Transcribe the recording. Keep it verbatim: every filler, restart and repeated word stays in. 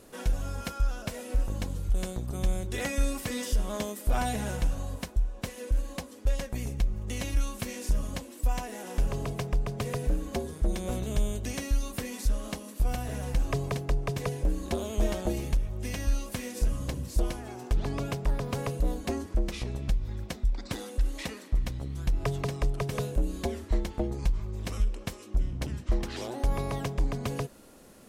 The roof is on fire. Baby, the roof is on fire. The roof is on fire. Baby, the roof is on fire.